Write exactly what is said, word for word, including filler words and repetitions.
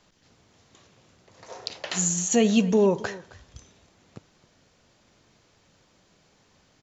заебок